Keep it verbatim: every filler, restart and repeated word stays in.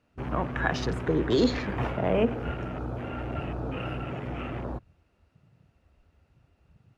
Oh, precious baby. Okay.